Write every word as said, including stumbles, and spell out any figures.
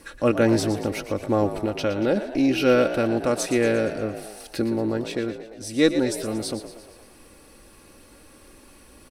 organizmów, na przykład małp naczelnych, i że te mutacje w tym momencie z jednej strony są